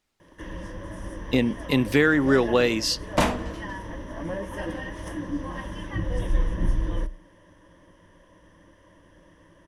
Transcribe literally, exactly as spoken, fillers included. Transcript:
in in very real ways.